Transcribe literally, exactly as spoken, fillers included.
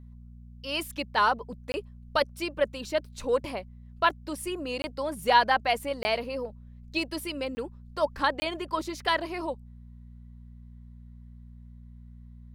ਇਸ ਕਿਤਾਬ ਉੱਤੇ ਪੱਚੀ ਪ੍ਰਤੀਸ਼ਤ ਛੋਟ ਹੈ ਪਰ ਤੁਸੀਂ ਮੇਰੇ ਤੋਂ ਜ਼ਿਆਦਾ ਪੈਸੇ ਲੈ ਰਹੇ ਹੋ। ਕੀ ਤੁਸੀਂ ਮੈਨੂੰ ਧੋਖਾ ਦੇਣ ਦੀ ਕੋਸ਼ਿਸ਼ ਕਰ ਰਹੇ ਹੋ?